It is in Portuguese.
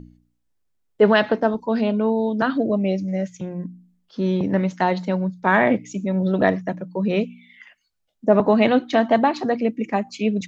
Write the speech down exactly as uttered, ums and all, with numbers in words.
Teve uma época que eu tava correndo na rua mesmo, né? Assim, que na minha cidade tem alguns parques, tem alguns lugares que dá pra correr. Eu tava correndo, eu tinha até baixado aquele aplicativo de